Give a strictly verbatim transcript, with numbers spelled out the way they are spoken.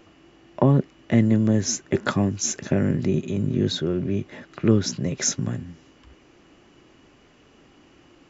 all anonymous accounts currently in use will be closed next month